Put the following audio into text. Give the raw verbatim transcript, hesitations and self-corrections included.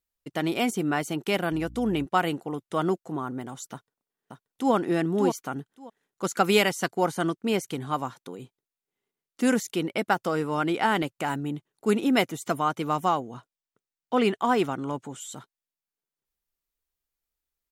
Itäni ensimmäisen kerran jo tunnin parin kuluttua nukkumaan menosta. Tuon yön muistan, koska vieressä kuorsannut mieskin havahtui. Tyrskin epätoivoani äänekkäämmin kuin imetystä vaativa vauva. Olin aivan lopussa.